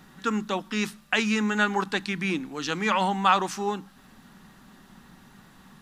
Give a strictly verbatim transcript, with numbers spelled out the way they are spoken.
يتم توقيف أي من المرتكبين وجميعهم معروفون